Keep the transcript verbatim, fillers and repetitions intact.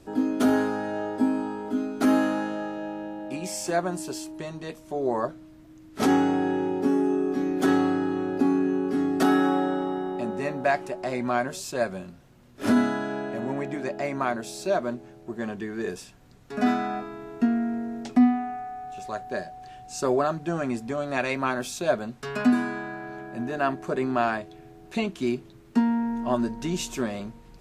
E seven suspended four, and then back to A minor seven. And when we do the A minor seven, we're going to do this. Just like that. So what I'm doing is doing that A minor seven, and then I'm putting my pinky on the D string